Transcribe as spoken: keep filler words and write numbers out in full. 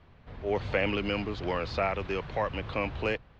Four family members were inside of the apartment complex.